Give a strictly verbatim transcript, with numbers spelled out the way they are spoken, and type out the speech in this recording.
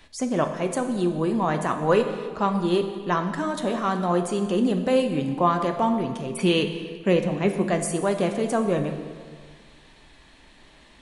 星期六喺州議會外集會抗議南卡取下內戰紀念碑懸掛嘅邦聯旗幟，佢哋同喺附近示威嘅非洲裔